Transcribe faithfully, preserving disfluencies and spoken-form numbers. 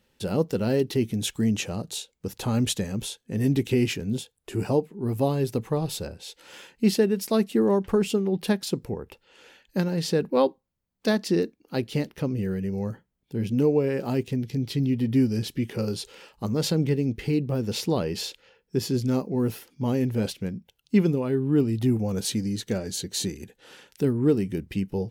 out that I had taken screenshots with timestamps and indications to help revise the process. He said, "It's like you're our personal tech support." And I said, "Well, that's it. I can't come here anymore. There's no way I can continue to do this because unless I'm getting paid by the slice, this is not worth my investment, even though I really do want to see these guys succeed. They're really good people.